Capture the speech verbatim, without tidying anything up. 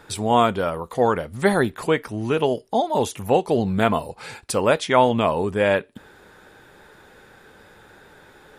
Just wanted to record a very quick little, almost vocal memo to let y'all know that